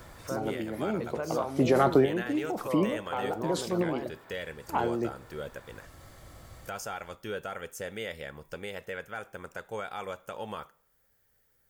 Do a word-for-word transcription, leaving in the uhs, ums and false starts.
artigianato di un tipo fino alla gastronomia. Tervetulotaan työtävinä. Tasa-arvotyö tarvitsee miehiä, mutta miehet eivät välttämättä koe aluetta omaksi.